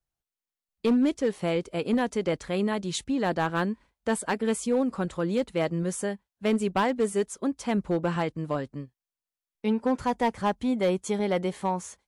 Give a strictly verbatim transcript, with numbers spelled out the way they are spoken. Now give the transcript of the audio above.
Im Mittelfeld erinnerte der Trainer die Spieler daran, dass Aggression kontrolliert werden müsse, wenn sie Ballbesitz und Tempo behalten wollten. Une contre-attaque rapide a étiré la défense,